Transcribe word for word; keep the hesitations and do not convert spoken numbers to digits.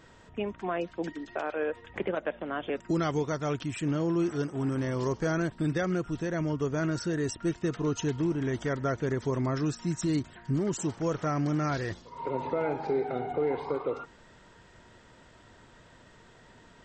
timp mai fug din țară câteva personaje. Un avocat al Chișinăului în Uniunea Europeană îndeamnă puterea moldoveană să respecte procedurile, chiar dacă reforma justiției nu suportă amânare.